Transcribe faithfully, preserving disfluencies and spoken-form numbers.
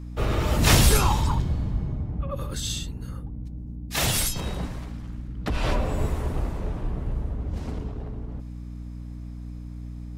足な。